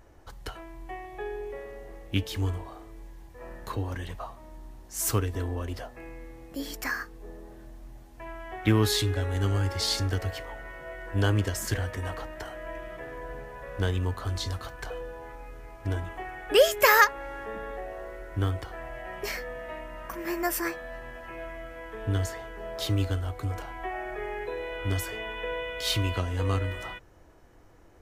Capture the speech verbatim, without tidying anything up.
あった。生き物は壊れればそれで終わりだ。リーダー。両親が目の前で死んだ時も涙すら出なかった。何も感じなかった。何も。リーダー。なんだ。ごめんなさい。なぜ君が泣くのだ。なぜ君が謝るのだ。